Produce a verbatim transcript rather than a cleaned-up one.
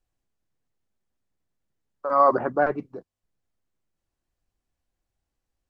اه بحبها جدا.